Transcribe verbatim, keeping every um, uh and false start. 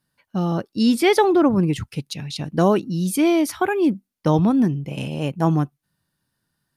어 이제 정도로 보는 게 좋겠죠. 그죠. "너 이제 서른이 넘었는데" 넘었